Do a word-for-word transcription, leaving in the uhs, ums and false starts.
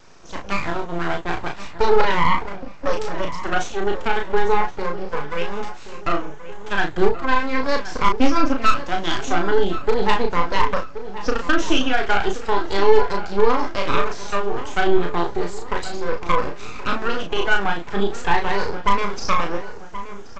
The rest of your lip product wears off, or leave a ring of kind of goop around your lips. Um, these ones have not done that, so I'm really, really happy about that. So the first shade here I got is called El Aguila, and I was so excited about this particular color. I'm really big on my Clinique Sky Violet lip liner, which is my lip.